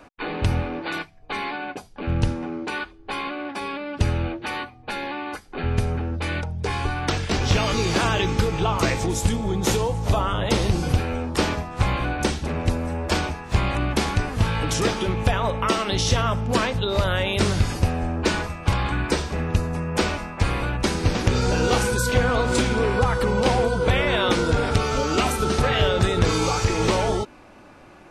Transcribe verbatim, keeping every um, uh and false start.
Johnny had a good life, was doing so fine. Tripped and fell on a sharp white line. Lost this girl to a rock and roll band. Lost a friend in a rock and roll.